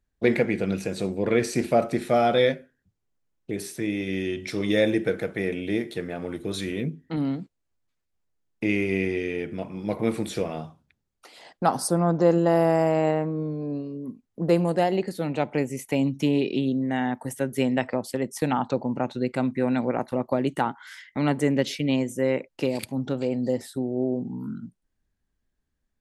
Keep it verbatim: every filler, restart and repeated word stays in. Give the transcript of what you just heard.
Ben capito, nel senso, vorresti farti fare questi gioielli per capelli, chiamiamoli così, Mm. e... ma, ma come funziona? No, sono delle, mm, dei modelli che sono già preesistenti in eh, questa azienda che ho selezionato, ho comprato dei campioni, ho guardato la qualità. È un'azienda cinese che appunto vende su, mm,